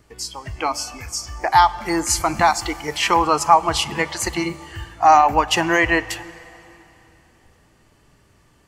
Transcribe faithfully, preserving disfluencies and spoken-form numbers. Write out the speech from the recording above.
So it does, yes. The app is fantastic. It shows us how much electricity uh, was generated